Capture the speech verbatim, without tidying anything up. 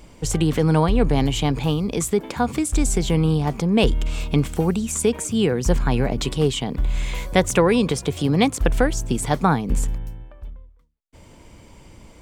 University of Illinois Urbana-Champaign is the toughest decision he had to make in forty-six years of higher education. That story in just a few minutes, but first, these headlines.